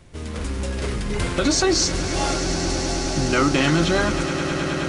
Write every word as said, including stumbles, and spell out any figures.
Did I just say no damage there?